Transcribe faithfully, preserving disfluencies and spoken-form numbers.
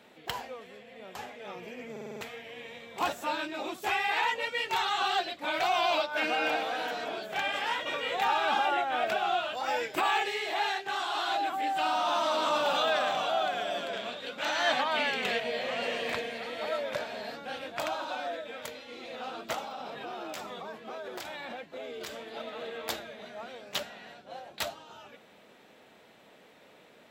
हसन हुसैन भी नाल खड़ोते हुसैन भी नाल खड़ोते खड़ी है नाल फिजा मत बैठी है दरबार जमीरा मत बैठी है।